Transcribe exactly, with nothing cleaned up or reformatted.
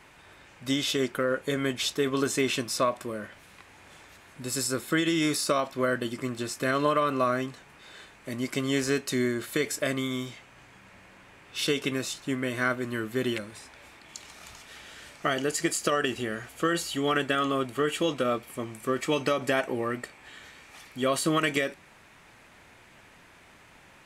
DShaker image stabilization software. This is a free to use software that you can just download online, and you can use it to fix any shakiness you may have in your videos. Alright, let's get started here. First, you want to download VirtualDub from virtual dub dot org. You also want to get